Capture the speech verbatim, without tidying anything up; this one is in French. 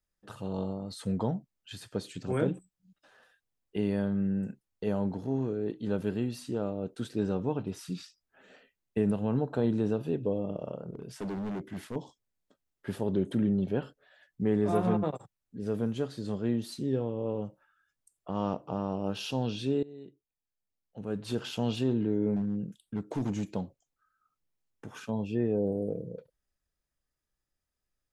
être à son gant, je sais pas si tu te Ouais. rappelles. Et, euh, et en gros, euh, il avait réussi à tous les avoir, les six. Et normalement, quand il les avait, bah, ça devenait le plus fort, plus fort de tout l'univers. Mais les Aven- Ah, les Avengers, ils ont réussi à, à, à changer, on va dire, changer le, le cours du temps pour changer. euh,